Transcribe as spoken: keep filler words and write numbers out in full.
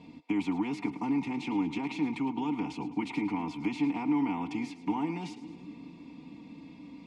There's a risk of unintentional injection into a blood vessel, which can cause vision abnormalities, blindness,